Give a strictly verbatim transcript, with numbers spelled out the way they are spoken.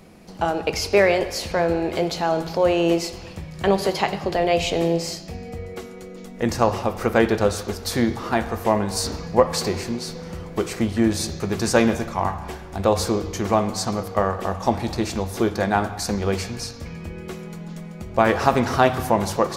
Um, experience from Intel employees and also technical donations. Intel have provided us with two high-performance workstations which we use for the design of the car and also to run some of our, our computational fluid dynamic simulations. By having high-performance workstations,